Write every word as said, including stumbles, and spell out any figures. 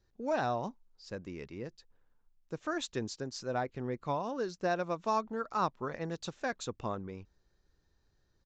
"Well," said the Idiot, "the first instance that I can recall is that of a Wagner opera and its effects upon me."